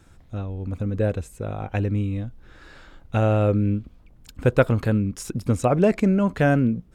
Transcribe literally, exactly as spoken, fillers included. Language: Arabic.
أو مثلا مدارس عالمية، فالتأقلم كان جدا صعب، لكنه كان